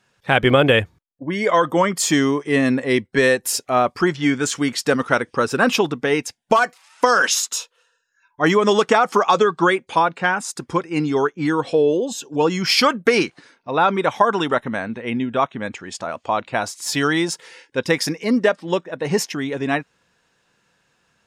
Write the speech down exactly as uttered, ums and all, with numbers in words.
Happy Monday. We are going to, in a bit, uh, preview this week's Democratic presidential debates. But first, are you on the lookout for other great podcasts to put in your ear holes? Well, you should be. Allow me to heartily recommend a new documentary-style podcast series that takes an in-depth look at the history of the United States.